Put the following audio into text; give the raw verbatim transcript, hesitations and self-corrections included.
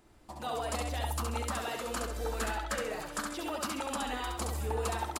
Gawa ya chance kunita bajyo mukura era chimo chino mana kufyura